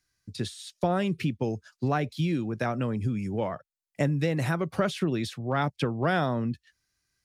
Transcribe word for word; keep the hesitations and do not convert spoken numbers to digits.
to find people like you without knowing who you are. And then have a press release wrapped around